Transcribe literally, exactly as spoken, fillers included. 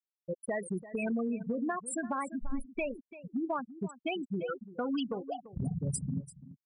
It says his family would not survive if he stayed. He wants to stay here the legal way.